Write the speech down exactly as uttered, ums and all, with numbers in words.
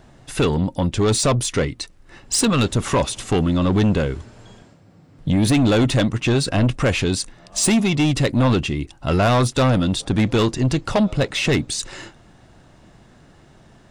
film onto a substrate, similar to frost forming on a window. Using low temperatures and pressures, C V D technology allows diamond to be built into complex shapes